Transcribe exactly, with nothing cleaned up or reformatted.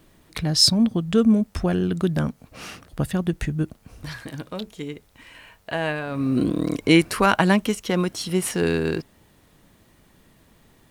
Cassandre de Montpoil-Godin, pour pas faire de pub. Ok. Euh, et toi, Alain, qu'est-ce qui a motivé ce...